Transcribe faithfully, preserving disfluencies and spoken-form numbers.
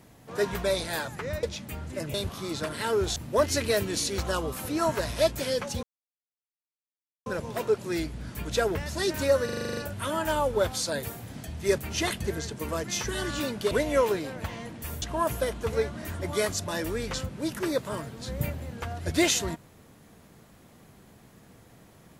that you may have, and game keys on how to. Once again this season, I will field a head-to-head team in a public league, which I will play daily on our website. The objective is to provide strategy and game, win your league, score effectively against my league's weekly opponents. Additionally,